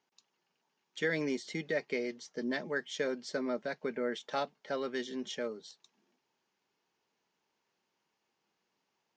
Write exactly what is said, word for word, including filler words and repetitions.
During these two decades, the network showed some of Ecuador's top television shows.